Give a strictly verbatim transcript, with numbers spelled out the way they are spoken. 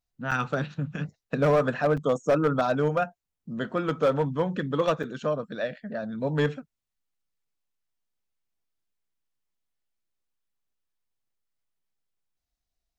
نعم فاهم. اللي هو بنحاول توصل له المعلومة بكل الطرق، ممكن بلغة الإشارة في الآخر، يعني المهم يفهم.